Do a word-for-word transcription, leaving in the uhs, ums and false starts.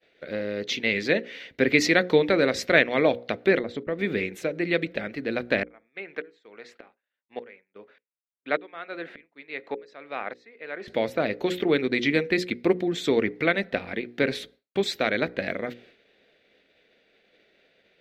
eh, cinese, perché si racconta della strenua lotta per la sopravvivenza degli abitanti della Terra mentre il Sole sta morendo. La domanda del film quindi è come salvarsi, e la risposta è costruendo dei giganteschi propulsori planetari per spostare la Terra.